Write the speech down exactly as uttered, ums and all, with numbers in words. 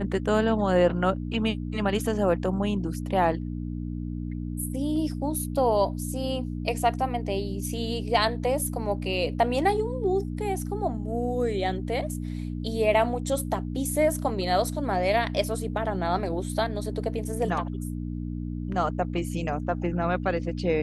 todo lo moderno y minimalista se ha vuelto muy industrial. Sí, justo, sí, exactamente. Y sí, antes como que también hay un mood que es como muy antes y era muchos tapices combinados con madera. Eso sí, para nada me gusta. No sé tú qué piensas del No, tapiz. no, tapiz sí, no, tapiz no me parece chévere.